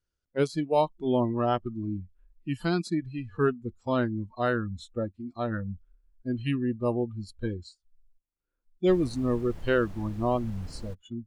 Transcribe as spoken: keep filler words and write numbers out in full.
As he walked along rapidly, he fancied he heard the clang of iron striking iron, and he redoubled his pace. There was no repair going on in this section,